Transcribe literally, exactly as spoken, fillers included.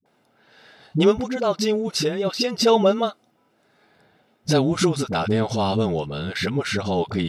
你们不知道进屋前要先敲门吗？在无数次打电话问我们什么时候可以